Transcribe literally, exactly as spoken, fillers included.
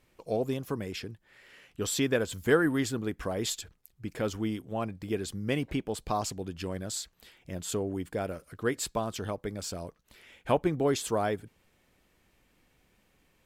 all the information. You'll see that it's very reasonably priced because we wanted to get as many people as possible to join us. And so we've got a, a great sponsor helping us out. Helping Boys Thrive.